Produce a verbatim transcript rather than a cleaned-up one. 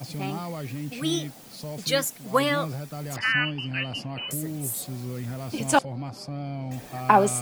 nacional, a gente sofre algumas retaliações em relação a cursos, em relação à formação. A...